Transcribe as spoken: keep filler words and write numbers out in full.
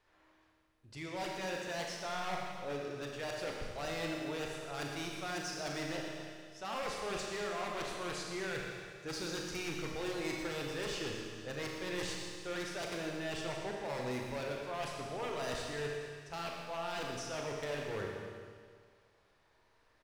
Do you like that attack style uh, the Jets are playing with on defense? I mean, Saleh's first year, Auburn's first year, this was a team completely in transition, and they finished thirty-second in the National Football League, but across the board last year, top five in several categories.